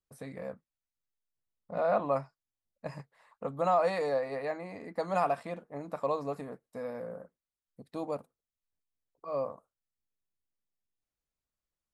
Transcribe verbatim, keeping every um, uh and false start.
يلا آه يلا. ربنا ايه يعني يكملها على خير ان انت خلاص دلوقتي بقت آه، في اكتوبر. اه